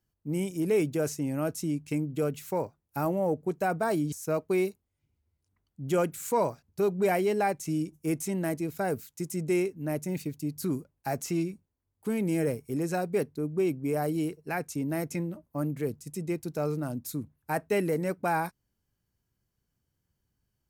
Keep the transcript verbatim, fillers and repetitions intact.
ní ilé ìjọsìn ìrántí King George four. Àwọn òkúta báyìí sọ pé George four tó gbé ayé láti eighteen ninety-five títí dé nineteen fifty-two àti queen rẹ̀ Elizabeth tó gbé ìgbé ayé láti nineteen hundred títí dé two thousand two. Àtẹ̀lé nípa